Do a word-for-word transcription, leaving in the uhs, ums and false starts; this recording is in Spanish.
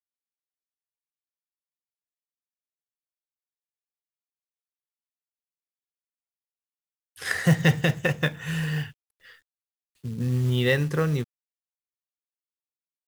Ni dentro ni